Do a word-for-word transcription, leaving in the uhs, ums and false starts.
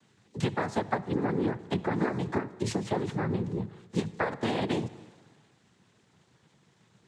di base patrimonio economico, di socialismo, di potere.